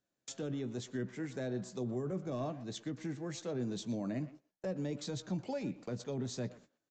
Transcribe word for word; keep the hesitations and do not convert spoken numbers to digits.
study of the Scriptures, that it's the Word of God, the Scriptures we're studying this morning, that makes us complete. Let's go to Second